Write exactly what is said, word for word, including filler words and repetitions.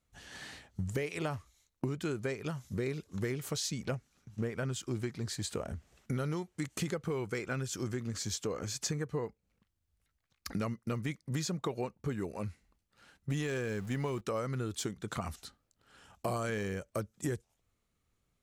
Hvaler, uddøde hvaler, hval, hvalfossiler, hvalernes udviklingshistorie. Når nu vi kigger på hvalernes udviklingshistorie, så tænker jeg på, når, når vi, vi som går rundt på jorden, vi, øh, vi må jo døje med noget tyngdekraft. Og, øh, og jeg